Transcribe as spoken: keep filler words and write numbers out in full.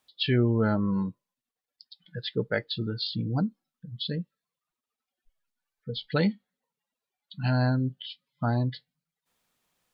to um, let's go back to the scene one. Let's see. Press play and find